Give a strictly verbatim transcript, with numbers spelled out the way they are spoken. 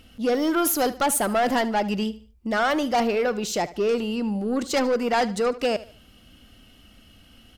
ಎಲ್ರೂ ಸ್ವಲ್ಪ ಸಮಾಧಾನವಾಗಿರಿ. ನಾನೀಗ ಹೇಳೋ ವಿಷಯ ಕೇಳಿ ಮೂರ್ಛೆ ಹೋದಿರಾ ಜೋಕೆ.